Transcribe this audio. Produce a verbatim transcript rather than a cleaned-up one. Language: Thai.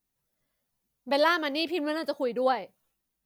เบลล่ามานี่ พิมพ์แล้วนางจะคุยด้วย